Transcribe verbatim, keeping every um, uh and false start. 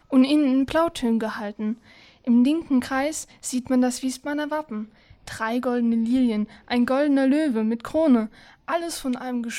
und innen in Blautönen gehalten. Im linken Kreis sieht man das Wiesbadener Wappen. Drei goldene Lilien, ein goldener Löwe mit Krone, alles von einem